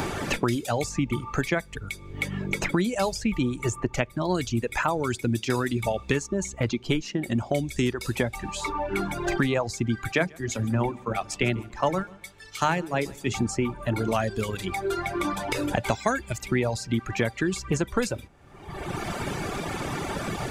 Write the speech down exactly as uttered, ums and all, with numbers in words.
three L C D projector. three L C D is the technology that powers the majority of all business, education, and home theater projectors. three L C D projectors are known for outstanding color, high light efficiency, and reliability. At the heart of three L C D projectors is a prism.